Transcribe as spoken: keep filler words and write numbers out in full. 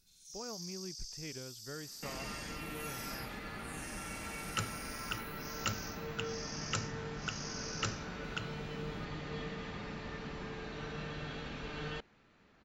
Boil mealy potatoes very soft.